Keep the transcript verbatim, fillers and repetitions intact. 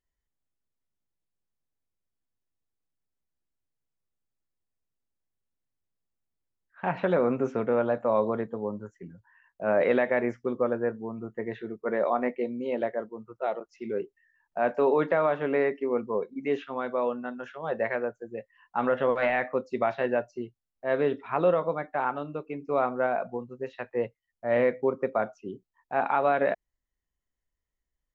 আসলে বন্ধু ছোটবেলায় তো অগণিত বন্ধু ছিল। আহ, এলাকার স্কুল কলেজের বন্ধু থেকে শুরু করে অনেক এমনি এলাকার বন্ধু তো আরো ছিলই। আহ, তো ওইটাও আসলে কি বলবো, ঈদের সময় বা অন্যান্য সময় দেখা যাচ্ছে যে আমরা সবাই এক হচ্ছি, বাসায় যাচ্ছি। আহ, বেশ ভালো রকম একটা আনন্দ কিন্তু আমরা বন্ধুদের সাথে আহ, করতে পারছি। আহ, আবার